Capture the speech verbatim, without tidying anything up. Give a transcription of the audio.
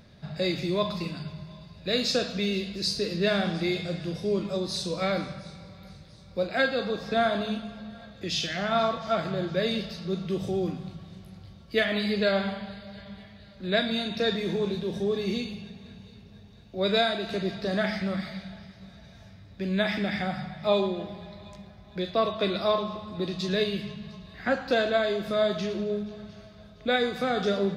أي في وقتنا، ليست باستئذان للدخول أو السؤال. والأدب الثاني إشعار أهل البيت بالدخول، يعني إذا لم ينتبهوا لدخوله، وذلك بالتنحنح بالنحنحة أو بطرق الأرض برجليه حتى لا يفاجئوا لا يفاجئوا